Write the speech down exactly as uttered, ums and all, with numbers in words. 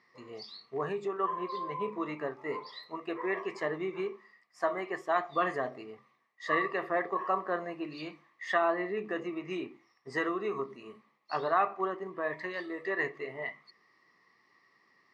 है। वहीं जो लोग नींद नहीं पूरी करते उनके पेट की चर्बी भी समय के साथ बढ़ जाती है। शरीर के फैट को कम करने के लिए शारीरिक गतिविधि ज़रूरी होती है। अगर आप पूरे दिन बैठे या लेटे रहते हैं